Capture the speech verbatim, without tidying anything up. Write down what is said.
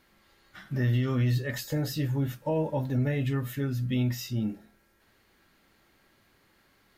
The view is extensive with all of the major fields being seen.